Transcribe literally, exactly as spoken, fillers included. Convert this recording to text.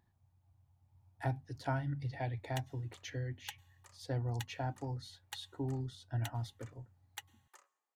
At the time it had a Catholic church, several chapels, schools and a hospital.